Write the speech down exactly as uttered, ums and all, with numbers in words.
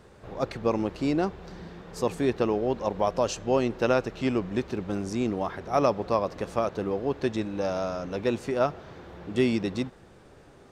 وأكبر ماكينة صرفية الوقود أربعة عشر فاصلة ثلاثة كيلو بلتر بنزين واحد. على بطاقة كفاءة الوقود تجي لأقل فئة جيدة جدا.